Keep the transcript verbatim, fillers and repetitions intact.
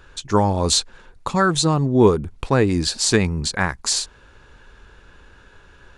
draws, carves on wood, plays, sings, acts.